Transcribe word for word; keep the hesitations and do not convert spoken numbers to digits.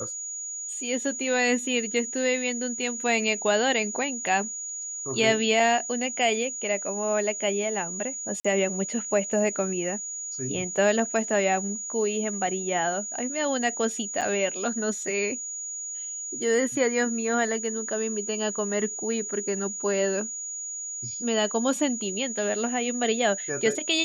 Sí, eso te iba a decir. Yo estuve viviendo un tiempo en Ecuador, en Cuenca, y Ok, había una calle que era como la calle del hambre, o sea, había muchos puestos de comida, y sí. en todos los puestos había un cuis embarillado. A mí me daba una cosita verlos, no sé. Yo decía, Dios mío, ojalá que nunca me inviten a comer cuy porque no puedo. Me da como sentimiento verlos ahí embarillados. Yo Fíjate, sé que